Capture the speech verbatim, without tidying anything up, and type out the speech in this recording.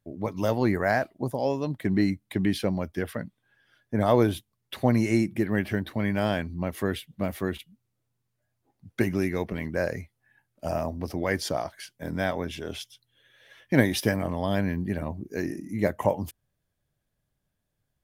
what level you're at with all of them can be can be somewhat different. You know, I was twenty-eight, getting ready to turn twenty-nine. My first my first big league opening day uh, with the White Sox, and that was just, you know, you stand on the line, and you know, you got Carlton